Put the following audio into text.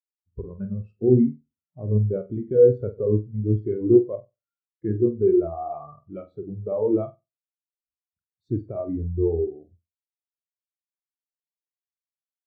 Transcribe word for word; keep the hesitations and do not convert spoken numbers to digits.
por lo menos hoy, a donde aplica es a Estados Unidos y a Europa, que es donde la, la segunda ola se está viendo